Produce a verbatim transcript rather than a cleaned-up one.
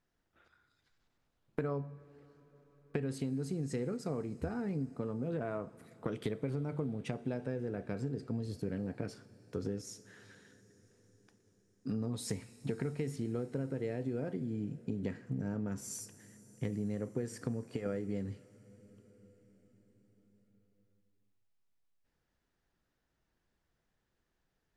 Pero, pero siendo sinceros, ahorita en Colombia, o sea, cualquier persona con mucha plata desde la cárcel es como si estuviera en la casa. Entonces, no sé, yo creo que sí lo trataría de ayudar y, y ya, nada más. El dinero pues como que va y viene.